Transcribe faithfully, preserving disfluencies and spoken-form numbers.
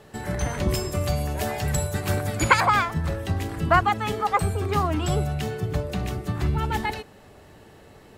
Babatuin ko kasi si Julie.